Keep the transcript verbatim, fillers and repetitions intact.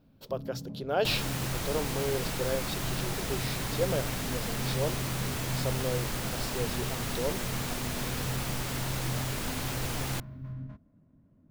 подкаста «Кинач», в котором мы разбираем всякие животрепещущие темы. Меня зовут Джон, со мной на связи Антон.